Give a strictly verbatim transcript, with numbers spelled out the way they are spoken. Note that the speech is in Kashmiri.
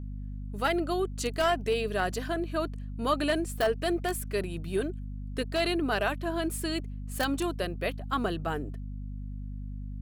وۄں گوٚو چِکا دیو راجاہن ہیوٚت مۄغلن سلطنتس قریب یُن تہٕ کٔرٕن مراٹھاہن سۭتۍ سمجھوتن پٮ۪ٹھ عمل بنٛد۔